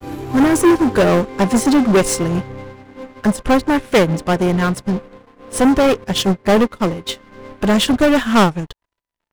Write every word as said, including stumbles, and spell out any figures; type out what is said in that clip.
When I was a little girl, I visited Wesley and surprised my friends by the announcement, "Someday I shall go to college, but I shall go to Harvard."